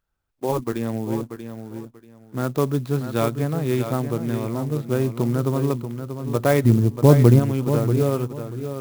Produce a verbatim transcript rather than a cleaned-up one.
बहुत बढ़िया मूवी है, बढ़िया मूवी है, बढ़िया मूवी। मैं तो अभी जस्ट जाके ना यही काम करने वाला हूँ बस भाई। तुमने तो मतलब तुमने तो मतलब बता ही दी मुझे, बहुत बढ़िया मूवी, बहुत बढ़िया। और